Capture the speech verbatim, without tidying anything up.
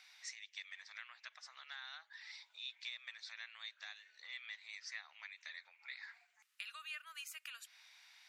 Es decir, que en Venezuela no está pasando nada y que en Venezuela no hay tal emergencia humanitaria compleja. El gobierno dice que los